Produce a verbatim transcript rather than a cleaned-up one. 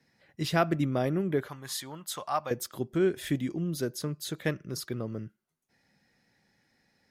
Ich habe die Meinung der Kommission zur Arbeitsgruppe für die Umsetzung zur Kenntnis genommen.